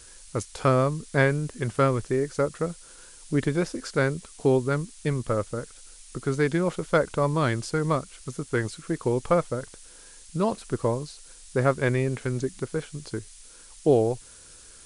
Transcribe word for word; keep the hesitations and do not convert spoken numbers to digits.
as term, end, infirmity, et cetera, we to this extent call them imperfect, because they do not affect our mind so much as the things which we call perfect, not because they have any intrinsic deficiency, or